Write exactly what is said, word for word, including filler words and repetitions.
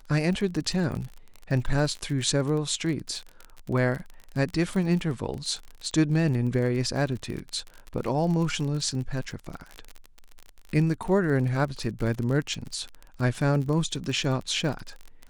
I entered the town and passed through several streets, where, at different intervals, stood men in various attitudes, but all motionless and petrified. In the quarter inhabited by the merchants, I found most of the shops shut,